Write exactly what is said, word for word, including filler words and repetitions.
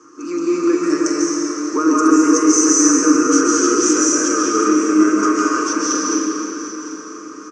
You need repenting. Well, it's been the second military set during the American Revolution.